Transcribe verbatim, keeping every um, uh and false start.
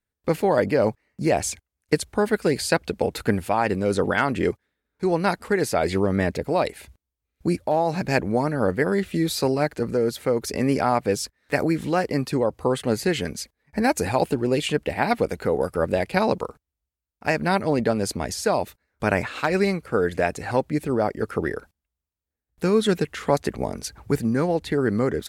Before I go, yes, it's perfectly acceptable to confide in those around you who will not criticize your romantic life. We all have had one or a very few select of those folks in the office that we've let into our personal decisions, and that's a healthy relationship to have with a coworker of that caliber. I have not only done this myself, but I highly encourage that to help you throughout your career. Those are the trusted ones with no ulterior motives